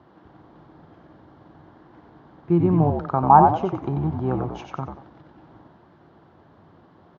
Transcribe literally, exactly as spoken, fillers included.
перемотка, мальчик или девочка.